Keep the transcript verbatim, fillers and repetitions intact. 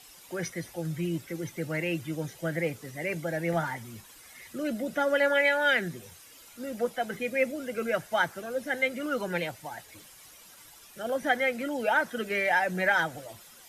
queste sconfitte, queste pareggi con squadrette sarebbero arrivati, lui buttava le mani avanti, lui buttava, perché quei punti che lui ha fatto non lo sa neanche lui come li ha fatti, non lo sa neanche lui, altro che è miracolo.